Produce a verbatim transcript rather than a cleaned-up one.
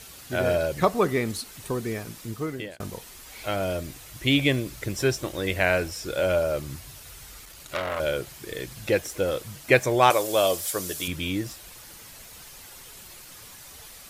Um, a couple of games toward the end, including yeah. Sunbolt. Um, Pegan consistently has um, uh, gets the gets a lot of love from the D Bs.